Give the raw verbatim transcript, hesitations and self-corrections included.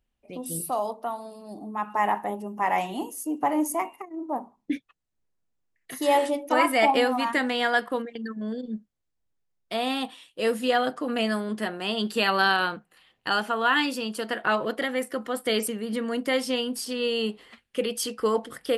Tu Sim. solta um- uma para perto de um paraense e o paraense acaba. Que é o jeito que ela Pois é, come eu vi lá. também ela comendo um. É, eu vi ela comendo um também, que ela ela falou: "Ai, gente, outra, a outra vez que eu postei esse vídeo, muita gente criticou porque